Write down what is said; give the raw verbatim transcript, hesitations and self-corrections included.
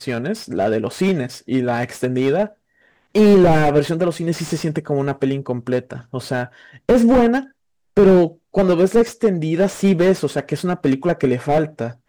versiones, la de los cines y la extendida, y la versión de los cines sí se siente como una peli incompleta. O sea, es buena, pero cuando ves la extendida sí ves, o sea, que es una película que le falta.